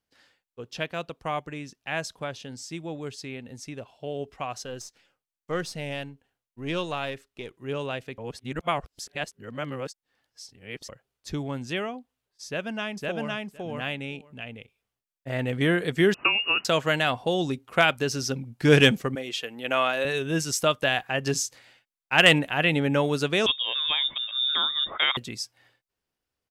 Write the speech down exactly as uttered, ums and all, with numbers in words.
Go check out the properties, ask questions, see what we're seeing, and see the whole process firsthand, real life, get real life. Remember us, two one zero, seven nine four, nine eight nine eight. And if you're if you're yourself right now, holy crap, this is some good information. You know, I, this is stuff that I just I didn't I didn't even know was available. Jeez.